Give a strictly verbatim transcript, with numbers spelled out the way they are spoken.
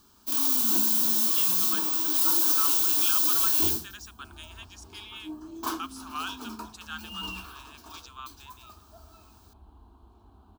लापरवाही एक तरह से बन गई है, जिसके लिए अब सवाल जब पूछे जाने बंद कर रहे हैं, कोई जवाब दे नहीं।